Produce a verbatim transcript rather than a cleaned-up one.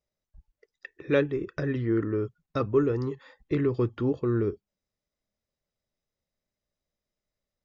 L'aller a lieu le à Bologne et le retour le.